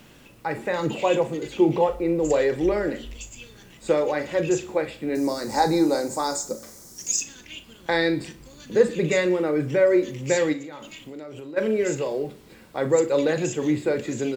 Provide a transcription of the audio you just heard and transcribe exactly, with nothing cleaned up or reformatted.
I found quite often that school got in the way of learning. So I had this question in mind, how do you learn faster? And this began when I was very, very young. When I was eleven years old, I wrote a letter to researchers in the